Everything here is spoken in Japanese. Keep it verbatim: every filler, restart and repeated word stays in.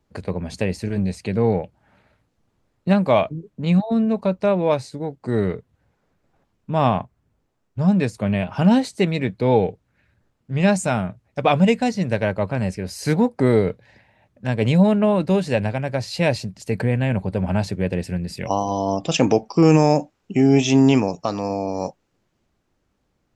クとかもしたりするんですけど、なんか、日本の方はすごく、まあ、なんですかね、話してみると、皆さん、やっぱアメリカ人だからかわかんないですけど、すごく、なんか日本の同士ではなかなかシェアし、してくれないようなことも話してくれたりするんですよ。ああ、確かに僕の友人にも、あの